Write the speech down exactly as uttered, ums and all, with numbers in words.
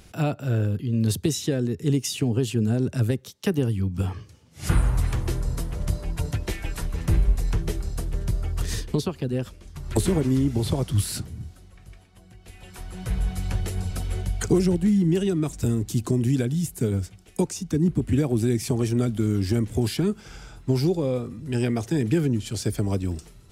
à euh, une spéciale élection régionale avec Kader Youb. Bonsoir Kader. Bonsoir Rémi, bonsoir à tous. Aujourd'hui, Myriam Martin qui conduit la liste Occitanie populaire aux élections régionales de juin prochain. Bonjour euh, Myriam Martin et bienvenue sur C F M Radio.